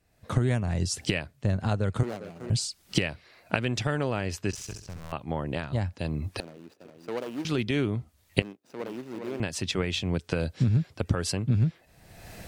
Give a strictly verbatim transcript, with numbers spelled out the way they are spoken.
Koreanized yeah. than other Koreans. Yeah. I've internalized this system a lot more now yeah. than, than I used to. So what I usually do in so what I usually do in that situation with the mm-hmm. the person mm-hmm.